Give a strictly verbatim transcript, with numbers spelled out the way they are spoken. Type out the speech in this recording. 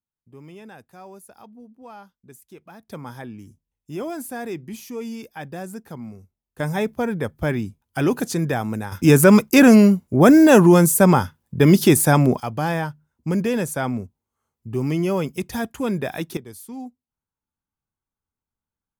domin yana kawo wasu abubuwa da suke ɓata muhalli. Yawan sare bishiyoyi a dazukanmu kan haifar da fari a lokacin damina, ya zama irin wannan ruwan sama da muke samu a baya mun daina samu domin yawan itatuwan da ake da su